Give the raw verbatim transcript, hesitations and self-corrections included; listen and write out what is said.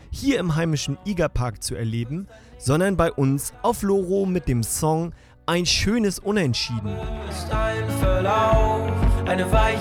hier im heimischen Igerpark zu erleben, sondern bei uns auf Loro mit dem Song Ein schönes Unentschieden. Ein Verlauf, eine